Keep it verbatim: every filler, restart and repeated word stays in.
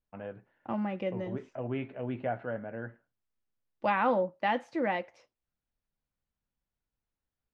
wanted Oh my a goodness. week, a week, a week after I met her. Wow, that's direct.